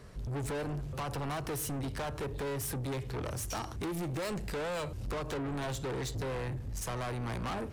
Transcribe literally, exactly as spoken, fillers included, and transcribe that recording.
guvern, patronate, sindicate pe subiectul ăsta. Evident că toată lumea își dorește salarii mai mari,